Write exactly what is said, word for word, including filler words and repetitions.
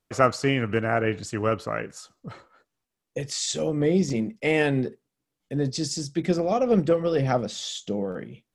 I've seen have been ad agency websites. It's so amazing. And, and it just is because a lot of them don't really have a story.